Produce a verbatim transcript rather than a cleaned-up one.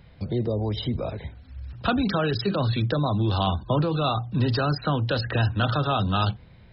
ပေးသွားဖို့ရှိပါတယ်ဖမ်းမိထားတဲ့စစ်ကောင်စီတပ်မမှုဟာမောင်တောကနေကြားဆောင်တပ်စခန်းနခခငါ